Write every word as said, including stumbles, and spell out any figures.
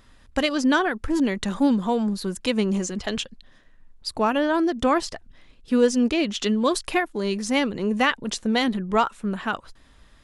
But it was not our prisoner to whom Holmes was giving his attention. Squatted on the doorstep, he was engaged in most carefully examining that which the man had brought from the house.